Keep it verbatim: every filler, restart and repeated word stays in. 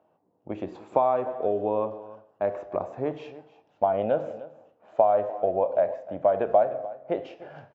which is five over x plus h minus five over x divided by h.